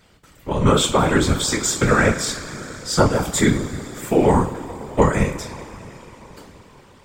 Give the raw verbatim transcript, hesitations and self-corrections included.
While most spiders have six spinnerets, some have two, four, or eight.